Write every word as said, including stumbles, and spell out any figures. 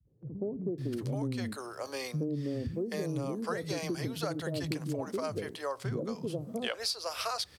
Support kicker. Support kicker. I mean, in uh, pregame, he was out there kicking forty-five, fifty-yard field goals. Yep. This is a high school.